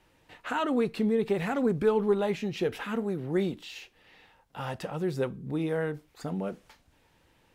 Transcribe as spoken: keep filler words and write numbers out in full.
How do we communicate? How do we build relationships? How do we reach uh, to others that we are somewhat